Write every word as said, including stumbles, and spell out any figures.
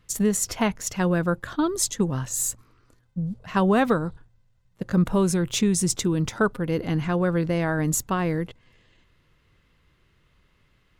This text, however, comes to us, however the composer chooses to interpret it and however they are inspired,